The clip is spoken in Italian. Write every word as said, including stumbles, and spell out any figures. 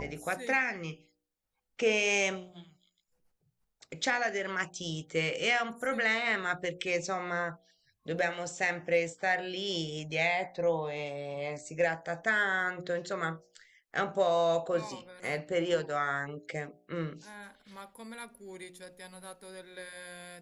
di quattro Sì. anni che ha la dermatite e è un Sì. problema perché insomma dobbiamo sempre star lì dietro e si gratta tanto, insomma è un po' così, è il Povera. periodo anche. Mm. Eh, ma come la curi? Cioè, ti hanno dato delle,